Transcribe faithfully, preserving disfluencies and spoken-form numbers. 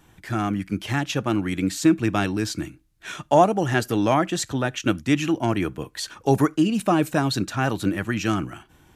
You can catch up on reading simply by listening. Audible has the largest collection of digital audiobooks, over eighty-five thousand titles in every genre.